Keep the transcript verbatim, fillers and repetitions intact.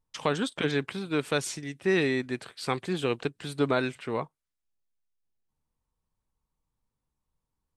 Je crois juste que j'ai plus de facilité et des trucs simplistes, j'aurais peut-être plus de mal, tu vois.